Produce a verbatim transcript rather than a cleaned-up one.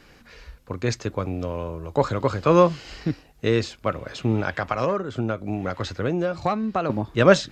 porque este cuando lo coge, lo coge todo. Es, bueno, es un acaparador, es una, una cosa tremenda. Juan Palomo. Y además